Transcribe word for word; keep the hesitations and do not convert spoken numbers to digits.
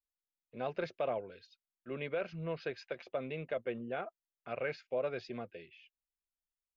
En altres paraules, l'univers no s'està expandint cap enllà a res fora de si mateix.